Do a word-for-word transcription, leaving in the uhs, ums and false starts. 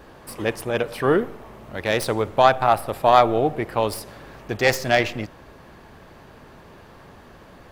Let's let it through. Okay, so we've bypassed the firewall because the destination is